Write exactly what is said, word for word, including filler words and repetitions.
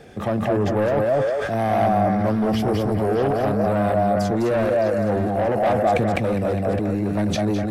account for as well, um, one more source of the goal, and um, so yeah, you know, all of that was kind of playing out eventually.